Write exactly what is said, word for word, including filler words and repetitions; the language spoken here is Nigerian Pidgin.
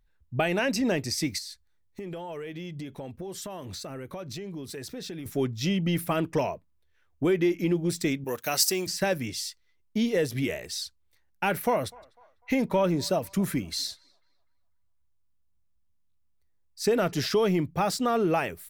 By nineteen ninety-six, he don already dey compose songs and record jingles, especially for G B Fan Club, wey dey Enugu State Broadcasting Service, E S B S. At first, he called himself Two-Face. Say na to show him personal life